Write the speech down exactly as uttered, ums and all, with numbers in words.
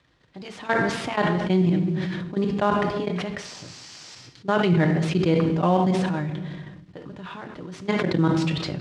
and his heart was sad within him when he thought that he had vexed loving her as he did with all his heart, but with a heart that was never demonstrative.